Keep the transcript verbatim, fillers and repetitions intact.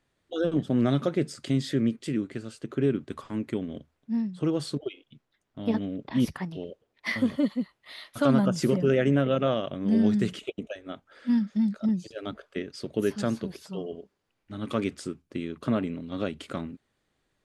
まあでもそのななかげつ研修みっちり受けさせてくれるって環境も、うん。それはすごい、あいや、の、いい確かに。と、はい。なそうなかなか仕んですよ。事でやりながら、あの、覚えていうん。けみたいなうん、うん、うん。感じじゃなくて、そこでそうちゃんと基礎そうそをななかげつっていうかなりの長い期間